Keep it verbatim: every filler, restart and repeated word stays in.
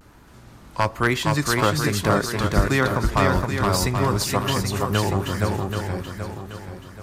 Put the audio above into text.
Operations, Operations expressed in Dart are compiled into a single instruction with no overhead.